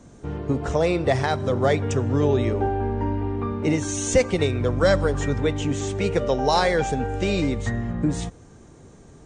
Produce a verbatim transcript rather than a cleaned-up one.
who claim to have the right to rule you. It is sickening the reverence with which you speak of the liars and thieves whose